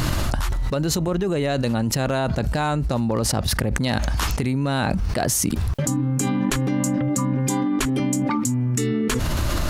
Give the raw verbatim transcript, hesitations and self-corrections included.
Bantu support juga ya dengan cara tekan tombol subscribe-nya. Terima kasih.